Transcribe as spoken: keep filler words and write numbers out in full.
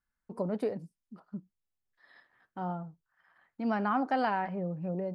Cuộc nói chuyện. Ờ, nhưng mà nói một cái là hiểu hiểu liền.